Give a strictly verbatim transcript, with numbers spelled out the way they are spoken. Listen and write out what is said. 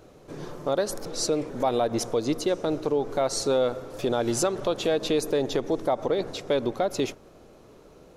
În rest, sunt bani la dispoziție pentru ca să finalizăm tot ceea ce este început ca proiect și pe educație și